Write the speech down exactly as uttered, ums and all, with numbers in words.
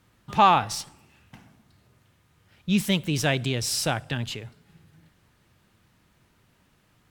Pause. You think these ideas suck, don't you?